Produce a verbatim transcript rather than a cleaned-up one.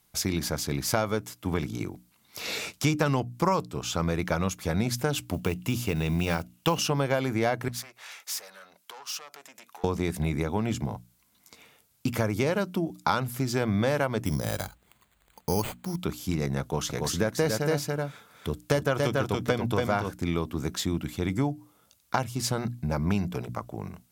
βασίλισσας Ελισάβετ του Βελγίου. Και ήταν ο πρώτος Αμερικανός πιανίστας που πετύχαινε μια τόσο μεγάλη διάκριση σε έναν τόσο απαιτητικό διεθνή διαγωνισμό. Η καριέρα του άνθιζε μέρα με τη μέρα, ώσπου το χίλια εννιακόσια εξήντα τέσσερα το τέταρτο και το πέμπτο δάχτυλο του δεξιού του χεριού άρχισαν να μην τον υπακούν.